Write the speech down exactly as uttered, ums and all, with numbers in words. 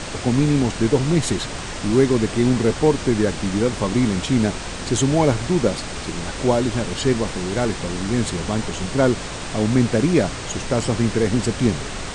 con mínimos de dos meses, luego de que un reporte de actividad fabril en China se sumó a las dudas según las cuales la Reserva Federal estadounidense, el Banco Central, aumentaría sus tasas de interés en septiembre.